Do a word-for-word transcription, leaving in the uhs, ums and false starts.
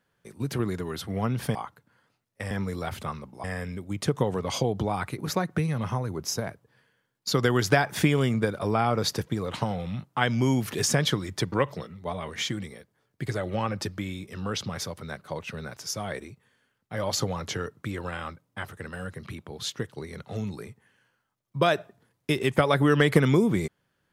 Literally, there was one family left on the block, and we took over the whole block. It was like being on a Hollywood set. So there was that feeling that allowed us to feel at home. I moved essentially to Brooklyn while I was shooting it because I wanted to be immerse myself in that culture and that society. I also wanted to be around African-American people strictly and only. But it, it felt like we were making a movie.